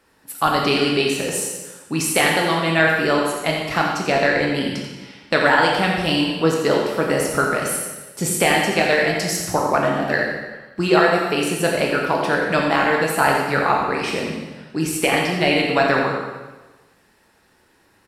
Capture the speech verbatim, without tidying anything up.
on a daily basis. We stand alone in our fields and come together in need. The Rally campaign was built for this purpose, to stand together and to support one another. We are the faces of agriculture, no matter the size of your operation. We stand united whether we're